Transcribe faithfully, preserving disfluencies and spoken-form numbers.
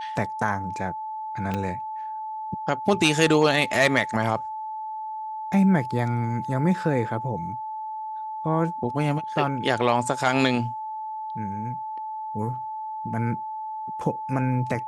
แตกต่างจากอันนั้นเลย ครับคุณตีเคยดูไอไอแม็กไหมครับไอแม็กยังยังไม่เคยครับผมเพราะผมก็ยังไม่เคยตอนอยากลองสักครั้งหนึ่ง อืมโหมันผมมันแตก